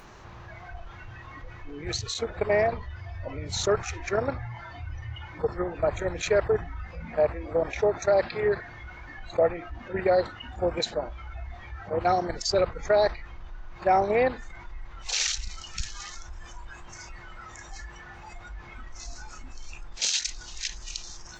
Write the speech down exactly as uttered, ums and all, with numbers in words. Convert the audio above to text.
We use the Such command, that means search in German. Go through with my German Shepherd, have him go on a short track here, starting three yards before this point. Right now I'm going to set up the track, downwind.